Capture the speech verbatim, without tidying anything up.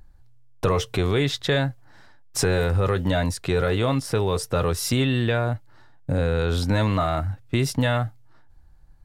трошки вище. Це Городнянський район, село Старосілля, жнивна пісня.